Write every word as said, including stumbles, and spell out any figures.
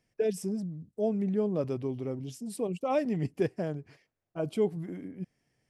dersiniz on milyonla da doldurabilirsiniz. Sonuçta aynı mide yani. Yani çok